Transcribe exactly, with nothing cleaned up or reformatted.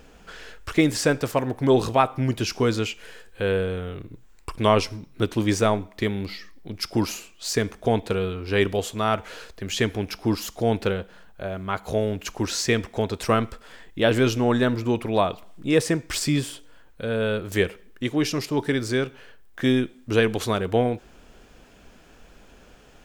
porque é interessante a forma como ele rebate muitas coisas, uh, porque nós na televisão temos um discurso sempre contra Jair Bolsonaro, temos sempre um discurso contra uh, Macron, um discurso sempre contra Trump, e às vezes não olhamos do outro lado. E é sempre preciso uh, ver. E com isto não estou a querer dizer que Jair Bolsonaro é bom,